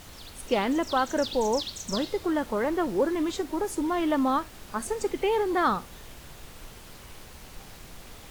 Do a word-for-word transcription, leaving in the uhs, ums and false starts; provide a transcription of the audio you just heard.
ஸ்கேன்ல பாக்குறப்போ வயிற்றுக்குள்ள குழந்தை ஒரு நிமிஷம் கூட சும்மா இல்லம்மா, அசைஞ்சுக்கிட்டே இருந்தான்.